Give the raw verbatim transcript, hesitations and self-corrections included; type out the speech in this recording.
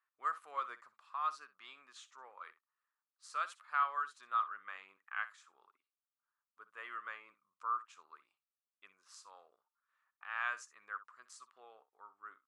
wherefore the composite being destroyed, such powers do not remain actually, but they remain virtually in the soul, as in their principle or root.